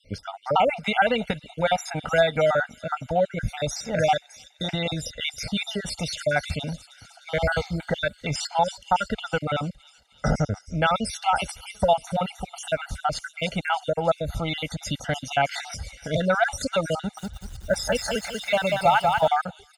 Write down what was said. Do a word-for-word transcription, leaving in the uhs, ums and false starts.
I think the, I think that Wes and Greg are on board with this, yeah. that it is a tedious distraction where you've got a small pocket of the room, non-stop football twenty-four seven for us, making out low-level free agency transactions, and the rest of the room essentially took out a dot bar